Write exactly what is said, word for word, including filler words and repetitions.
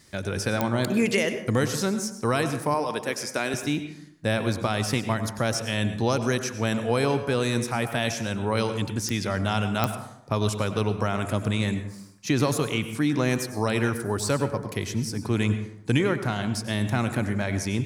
Uh, did I say that one right? You did. The Murchisons, The Rise and Fall of a Texas Dynasty. That was by Saint Martin's Press. And Blood Rich, When Oil, Billions, High Fashion, and Royal Intimacies Are Not Enough, published by Little, Brown and Company. And she is also a freelance writer for several publications, including The New York Times and Town and Country magazine.